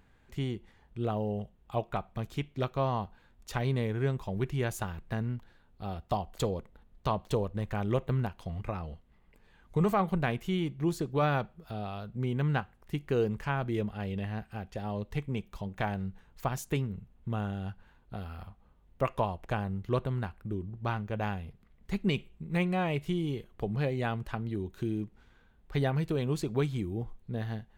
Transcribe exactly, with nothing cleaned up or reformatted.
ที่เราเอากลับมาคิดแล้วก็ใช้ในเรื่องของวิทยาศาสตร์นั้นเอ่อตอบโจทย์ตอบโจทย์ในการลดน้ำหนักของเราคุณผู้ฟังคนไหนที่รู้สึกว่ามีน้ำหนักที่เกินค่า บี เอ็ม ไอ นะฮะอาจจะเอาเทคนิคของการ fasting มาประกอบการลดน้ำหนักดูบ้างก็ได้เทคนิคง่ายๆที่ผมพยายามทำอยู่คือพยายามให้ตัวเองรู้สึกว่าหิวนะฮะ